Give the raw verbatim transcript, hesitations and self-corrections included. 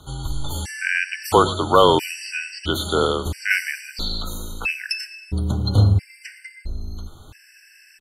Of course, the road just uh